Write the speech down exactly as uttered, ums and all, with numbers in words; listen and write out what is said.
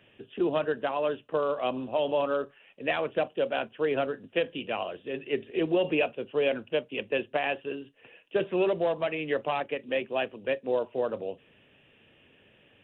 was two hundred dollars per um, homeowner, and now it's up to about three hundred fifty dollars. It, it's, it will be up to three hundred fifty dollars if this passes. Just a little more money in your pocket, make life a bit more affordable.